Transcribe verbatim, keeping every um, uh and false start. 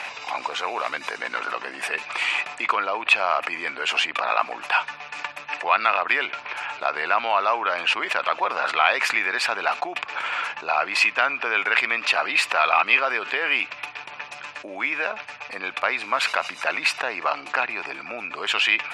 aunque seguramente menos de lo que dice, y con la hucha pidiendo, eso sí, para la multa. Juana Gabriel, la del amo a Laura en Suiza, ¿te acuerdas? La ex lideresa de la C U P, la visitante del régimen chavista, la amiga de Otegi. Huida en el país más capitalista y bancario del mundo, eso sí,